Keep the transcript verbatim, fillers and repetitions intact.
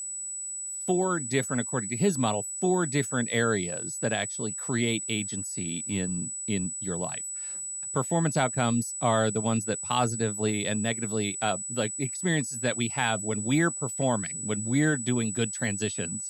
four different, according to his model, four different areas that actually create agency in in your life. Performance outcomes are the ones that positively and negatively, uh, like the experiences that we have when we're performing, when we're doing good transitions.